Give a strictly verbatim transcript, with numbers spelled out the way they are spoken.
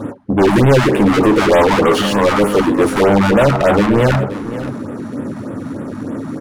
Burdinatik inbatuta dagoen prozesu horretatik ez dagoenera, anemia